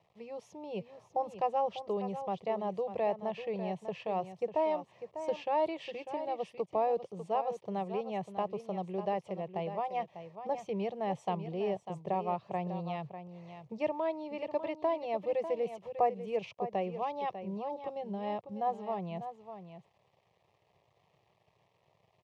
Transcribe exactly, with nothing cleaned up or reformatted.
В СМИ он сказал, что, несмотря на добрые отношения США с Китаем, США решительно выступают за восстановление статуса наблюдателя Тайваня на Всемирной ассамблее здравоохранения. Германия и Великобритания выразились в поддержку Тайваня, не упоминая название.